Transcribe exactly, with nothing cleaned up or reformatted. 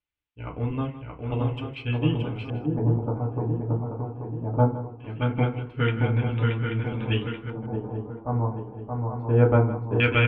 Ya onlar Ya falan onlar çok şey falan değil çok yani. şey değil. Benim kafa çok iyi, kafa çok iyi. Ya ben Ya ben ben söylenene söylenene değil. Ama ama şeye ben şeye ben